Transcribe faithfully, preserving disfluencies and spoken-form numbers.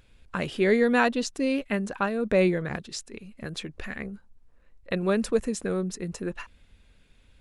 "I hear your majesty, and I obey your majesty," answered Pang, and went with his gnomes into the palace.